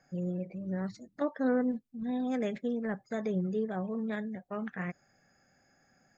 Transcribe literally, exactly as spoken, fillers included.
thì thì nó sẽ tốt hơn, nghe đến khi lập gia đình đi vào hôn nhân là con cái